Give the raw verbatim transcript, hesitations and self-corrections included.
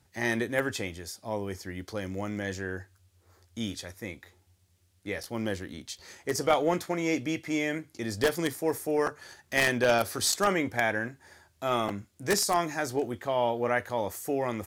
And it never changes all the way through. You play them one measure each, I think. Yes, one measure each. It's about one twenty-eight B P M. It is definitely four four. And uh, for strumming pattern, um, this song has what we call, what I call a four on the